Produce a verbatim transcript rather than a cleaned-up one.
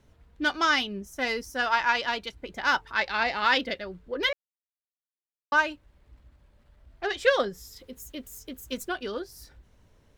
Not mine. So so I, I, I just picked it up. I, I, I don't know. No, no. Why? Oh, it's yours. It's it's it's it's not yours.